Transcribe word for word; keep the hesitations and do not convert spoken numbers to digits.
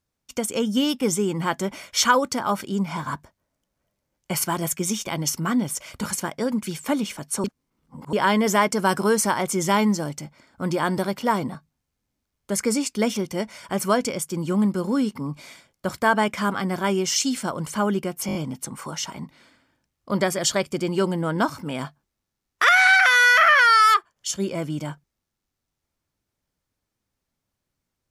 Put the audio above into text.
das er je gesehen hatte, schaute auf ihn herab. Es war das Gesicht eines Mannes, doch es war irgendwie völlig verzogen. Die eine Seite war größer, als sie sein sollte, und die andere kleiner. Das Gesicht lächelte, als wollte es den Jungen beruhigen, doch dabei kam eine Reihe schiefer und fauliger Zähne zum Vorschein. Und das erschreckte den Jungen nur noch mehr. »Ah!« schrie er wieder.